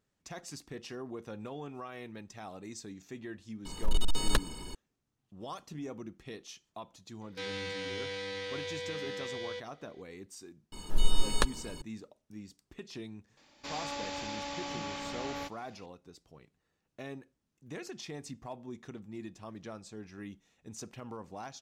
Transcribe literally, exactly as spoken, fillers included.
Texas pitcher with a Nolan Ryan mentality, so you figured he was going to want to be able to pitch up to two hundred innings a year, but it just doesn't. It doesn't work out that way. It's like you said, these these pitching prospects and these pitchers are so fragile at this point. And there's a chance he probably could have needed Tommy John surgery in September of last